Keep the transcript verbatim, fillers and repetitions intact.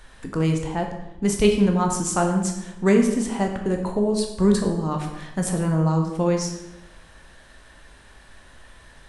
The glazed head, mistaking the master's silence, raised his head with a coarse, brutal laugh and said in a loud voice,